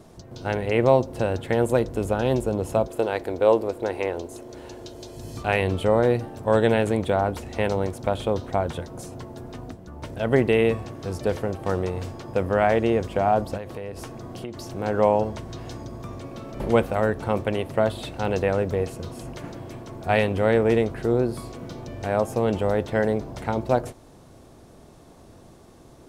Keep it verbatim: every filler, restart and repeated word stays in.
I'm able to translate designs into something I can build with my hands. I enjoy organizing jobs, handling special projects. Every day is different for me. The variety of jobs I face keeps my role with our company fresh on a daily basis. I enjoy leading crews. I also enjoy turning complex